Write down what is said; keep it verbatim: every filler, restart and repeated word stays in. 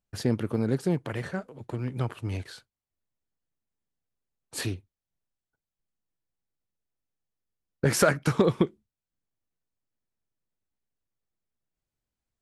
Siempre, ¿con el ex de mi pareja o con mi... No, pues mi ex. Sí, exacto.